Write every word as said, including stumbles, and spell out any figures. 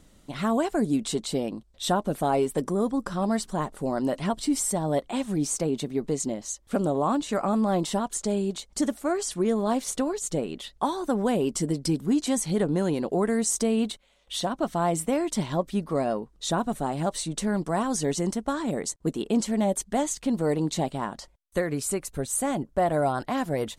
However you cha-ching, Shopify is the global commerce platform that helps you sell at every stage of your business. From the launch your online shop stage to the first real-life store stage, all the way to the did we just hit a million orders stage. Shopify is there to help you grow. Shopify helps you turn browsers into buyers with the internet's best converting checkout. thirty-six percent better on average